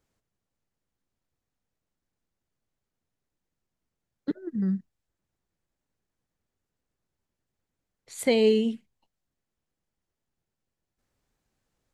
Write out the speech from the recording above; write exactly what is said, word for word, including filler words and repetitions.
Hum, sei.